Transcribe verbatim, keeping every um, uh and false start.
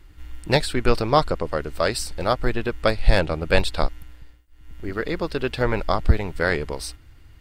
Next, we built a mock-up of our device and operated it by hand on the benchtop. We were able to determine operating variables.